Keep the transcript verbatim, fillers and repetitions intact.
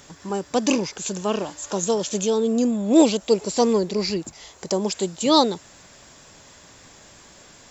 Моя подружка со двора сказала, что Диана не может только со мной дружить, потому что Диана